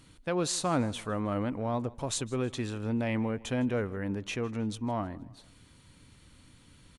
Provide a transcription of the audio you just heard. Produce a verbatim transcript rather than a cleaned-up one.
There was silence for a moment while the possibilities of the name were turned over in the children's minds.